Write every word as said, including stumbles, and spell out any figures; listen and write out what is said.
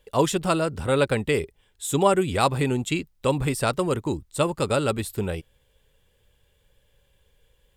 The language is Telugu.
ఔషధాల ధరల కంటే సుమారు యాభై నుంచి తొంభై శాతం వరకు చవకగా లభిస్తున్నాయి.